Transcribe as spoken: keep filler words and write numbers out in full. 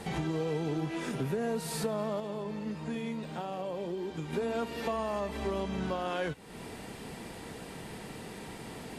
grow. There's something out there far from my